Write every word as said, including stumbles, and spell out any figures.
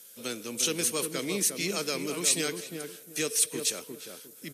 Będą Przemysław Kamiński, Adam Ruśniak, Piotr Kucia.